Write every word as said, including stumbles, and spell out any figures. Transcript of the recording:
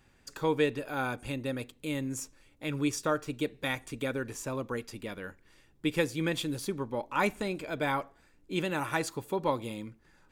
COVID uh, pandemic ends and we start to get back together to celebrate together. Because you mentioned the Super Bowl. I think about even at a high school football game,